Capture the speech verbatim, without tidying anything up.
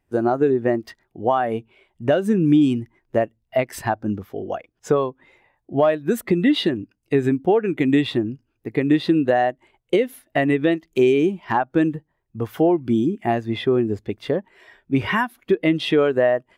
another event Y doesn't mean that X happened before Y. So while this condition is an important condition, the condition that if an event A happened before B, as we show in this picture, we have to ensure that